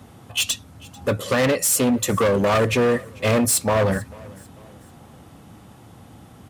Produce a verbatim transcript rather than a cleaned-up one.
The planet seemed to grow larger and smaller.